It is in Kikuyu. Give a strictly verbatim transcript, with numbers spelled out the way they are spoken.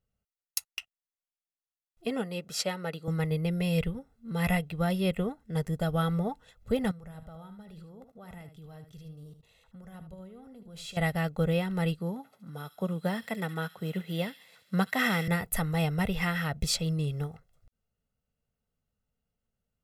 Ĩno nĩ mbica ya marigũ manene meru ma rangi wa yellow na thutha wamo kwĩna mũramba wa marigũ wa rangi wa ngirini. Mũramba ũyũ nĩguo ũciaraga ngoro ya marigũ ma kũruga kana ma kwĩruhia makahana ta maya marĩ haha mbica-inĩ ĩno.